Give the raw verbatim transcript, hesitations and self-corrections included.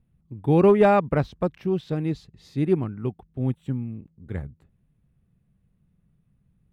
گورو یا برٛہسپت چھُ سٲنِس سیٖری منڈلُک پوٗنٛژِم گرٛہد